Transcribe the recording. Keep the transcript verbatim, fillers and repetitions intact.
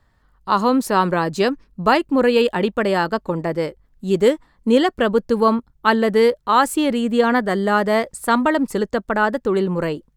அஹோம் சாம்ராஜ்யம் பைக் முறையை அடிப்படையாகக் கொண்டது, இது நிலப்பிரபுத்துவம் அல்லது ஆசிய ரீதியானதல்லாத சம்பளம் செலுத்தப்படாத தொழில்முறை.